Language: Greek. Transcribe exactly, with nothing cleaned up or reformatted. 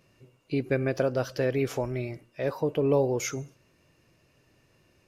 είπε με τρανταχτερή φωνή, έχω το λόγο σου.